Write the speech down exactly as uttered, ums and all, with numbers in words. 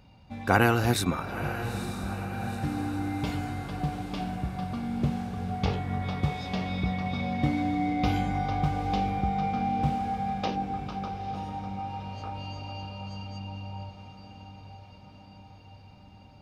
Karel Heřman.